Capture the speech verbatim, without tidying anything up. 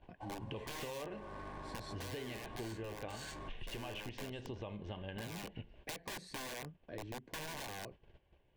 Doktor Zdeněk Koudelka. Ještě máš, myslím, něco za, za jménem? Jako sir, as you point out,